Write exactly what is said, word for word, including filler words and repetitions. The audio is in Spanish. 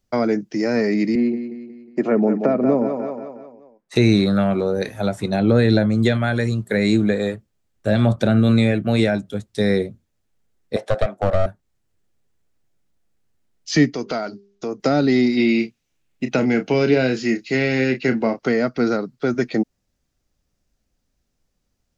la valentía de ir y, y remontar, ¿no? Sí, no, lo de, a la final lo de Lamine Yamal es increíble. eh, Está demostrando un nivel muy alto este, esta temporada. Sí, total, total. Y, y, y también podría decir que, que Mbappé, a pesar pues, de que